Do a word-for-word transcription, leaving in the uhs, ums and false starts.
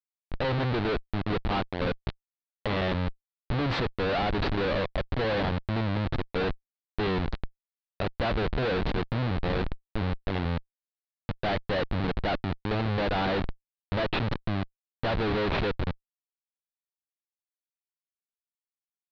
element of it is the apocalypse, and Lucifer, obviously a, a play on Lucifer, is a devil force, a demon force, and, and the fact that you've got these long red eyes, connections to devil worship,